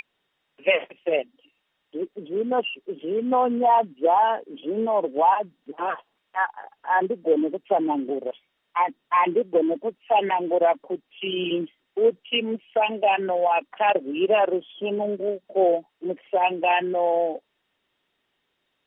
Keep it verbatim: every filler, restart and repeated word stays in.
zvino zvinonyadza zvinorwadza handigoni kutsanangura handigoni kutsanangura kuti uti musangano wakarwira rusununguko musangano